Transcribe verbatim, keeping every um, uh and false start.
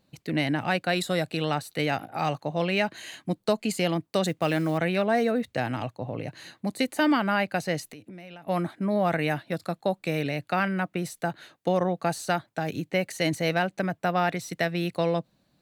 kehittyneenä aika isojakin lasteja alkoholia, mutta toki siellä on tosi paljon nuoria, joilla ei ole yhtään alkoholia. Mutta sitten samanaikaisesti meillä on nuoria, jotka kokeilee kannabista porukassa tai itekseen. Se ei välttämättä vaadi sitä viikonloppua